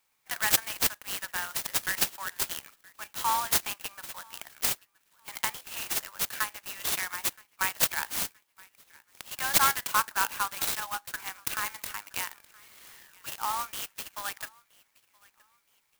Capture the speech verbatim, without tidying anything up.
that resonates with me the most is verse fourteen, when Paul is thanking the Philippians. In any case, it was kind of you to share my, my distress. He goes on to talk about how they show up for him time and time again. We all need people like the